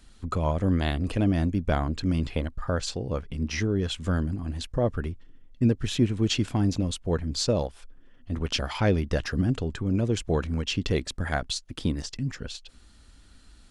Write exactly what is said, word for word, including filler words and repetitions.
God or man, can a man be bound to maintain a parcel of injurious vermin on his property, in the pursuit of which he finds no sport himself, and which are highly detrimental to another sport in which he takes perhaps the keenest interest?